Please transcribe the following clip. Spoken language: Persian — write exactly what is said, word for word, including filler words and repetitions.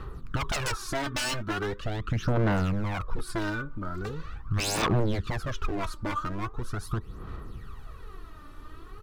دو تا حسی بند داره که یکیشون مارکوسه، بله، و اون یکی اسمش توماس باخه. مارکوس استو